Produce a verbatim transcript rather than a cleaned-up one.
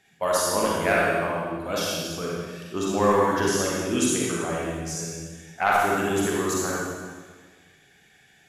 Barcelona, we had no problem with questions, but it was more over just, like, the newspaper writings, and after the newspaper was kind of